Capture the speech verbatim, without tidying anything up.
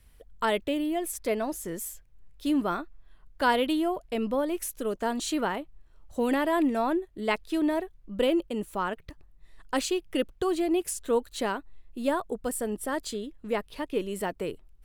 Arterial stenosis किंवा cardioembolic स्त्रोतांशिवाय होणारा non lacunar brain infarct अशी क्रिप्टोजेनिक स्ट्रोकच्या या उपसंचाची व्याख्या केली जाते.